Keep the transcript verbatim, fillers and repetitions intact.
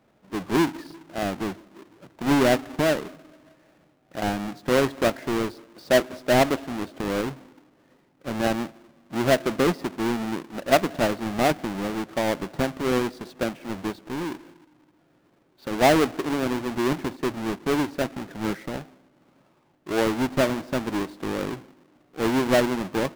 the Greeks uh, with a three-act play. And story structure was set, established in the story, and then you have to basically, in the advertising and marketing world, we call it the temporary suspension of disbelief. So why would anyone even be interested in your thirty-second commercial, or you telling somebody a story, or you writing a book,